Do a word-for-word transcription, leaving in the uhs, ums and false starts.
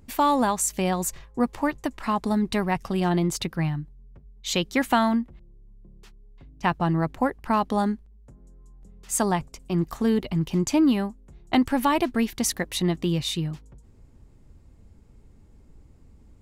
If all else fails, report the problem directly on Instagram. Shake your phone, tap on Report Problem, select Include and Continue, and provide a brief description of the issue.